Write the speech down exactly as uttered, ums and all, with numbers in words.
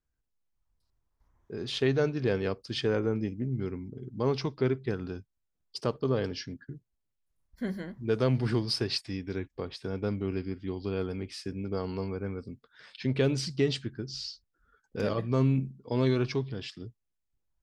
E, şeyden değil yani yaptığı şeylerden değil bilmiyorum. E, Bana çok garip geldi. Kitapta da aynı çünkü. Hı hı. Neden bu yolu seçtiği direkt başta, neden böyle bir yolda ilerlemek istediğini ben anlam veremedim. Çünkü kendisi genç bir kız. E, Tabii. Adnan ona göre çok yaşlı.